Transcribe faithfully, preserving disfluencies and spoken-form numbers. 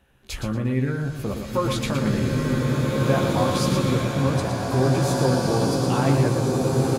Terminator, for the first Terminator, that are some of the most gorgeous storyboards I have